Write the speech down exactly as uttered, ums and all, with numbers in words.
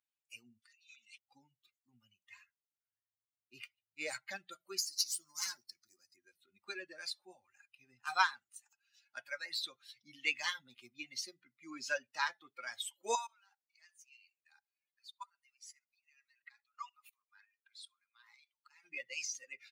è un crimine contro l'umanità. E, e accanto a queste ci sono altre privatizzazioni, quella della scuola che avanza attraverso il legame che viene sempre più esaltato tra scuola e azienda. La scuola deve servire al mercato, non a formare le persone, ma a educarli ad essere